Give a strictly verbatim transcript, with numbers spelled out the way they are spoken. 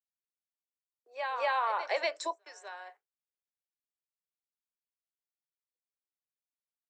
Ya, Ya, evet, evet, çok çok güzel. güzel.